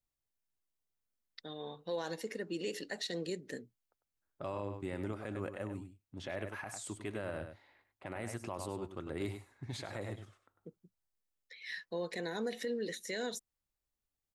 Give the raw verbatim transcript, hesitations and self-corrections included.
اه، هو على فكرة بيليق في الأكشن جدا. اه بيعملوا حلو قوي، مش عارف حاسه كده كان عايز يطلع ظابط ولا ايه مش عارف. هو كان عمل فيلم الاختيار.